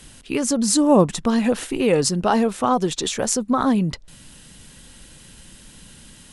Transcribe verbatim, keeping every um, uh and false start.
He is absorbed by her fears and by her father's distress of mind.